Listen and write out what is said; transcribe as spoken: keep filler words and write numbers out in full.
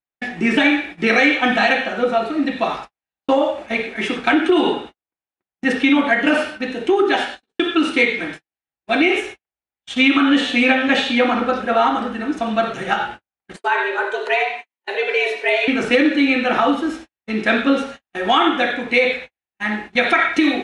design, derive and direct others also in the past. So I, I should conclude this keynote address with two just simple statements. One is Sriman Sriranga Shriyam Anubhadravam Anudinam Sambardhaya. That's why we want to pray. Everybody is praying the same thing in their houses, in temples. I want that to take an effective